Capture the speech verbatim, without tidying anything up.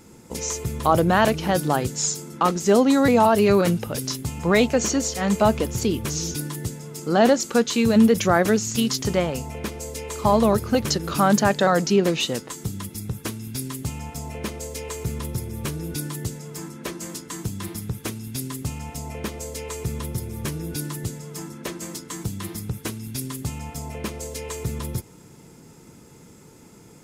automatic headlights, auxiliary audio input, brake assist and bucket seats. Let us put you in the driver's seat today. Call or click to contact our dealership.